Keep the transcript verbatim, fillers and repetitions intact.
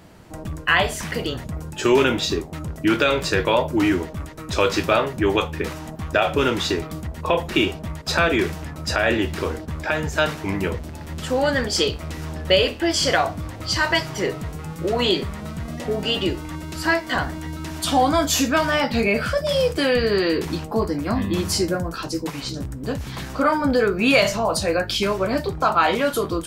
아이스크림. 좋은 음식, 유당 제거 우유, 저지방 요거트. 나쁜 음식, 커피, 차류, 자일리톨, 탄산 음료. 좋은 음식, 메이플 시럽, 샤베트, 오일, 고기류, 설탕. 저는 주변에 되게 흔히들 있거든요. 음. 이 질병을 가지고 계시는 분들. 그런 분들을 위해서 저희가 기억을 해뒀다가 알려줘도